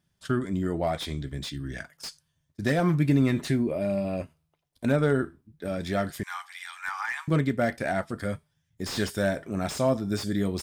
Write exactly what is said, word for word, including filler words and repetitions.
True, and you're watching DaVinci Reacts. Today I'm going to be getting into uh, another uh, Geography Now video. Now I am going to get back to Africa. It's just that when I saw that this video was